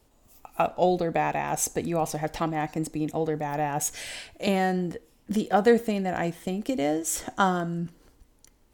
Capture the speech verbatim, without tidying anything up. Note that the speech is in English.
uh, older badass, but you also have Tom Atkins being older badass. And the other thing that I think it is, um,